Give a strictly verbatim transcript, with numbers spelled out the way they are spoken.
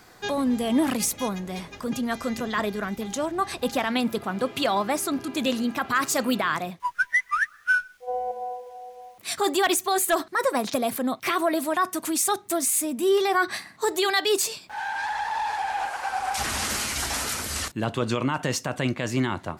Onde non risponde, continua a controllare durante il giorno e chiaramente quando piove sono tutti degli incapaci a guidare. Oddio, ha risposto! Ma dov'è il telefono? Cavolo, è volato qui sotto il sedile, ma... Oddio, una bici! La tua giornata è stata incasinata.